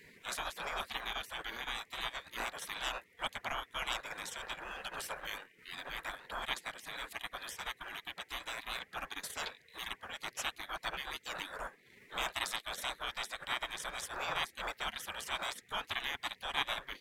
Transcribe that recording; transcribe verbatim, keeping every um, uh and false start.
Los Estados Unidos tienen bastante en Jerusalén, lo que provocó la indignación del mundo musulmán. Además de Honduras, Jerusalén fue reconocida como la capital de Israel por Brasil, la República Checa, Guatemala y Nicaragua. Mientras el Consejo de Seguridad de Naciones Unidas emitió resoluciones contra la apertura de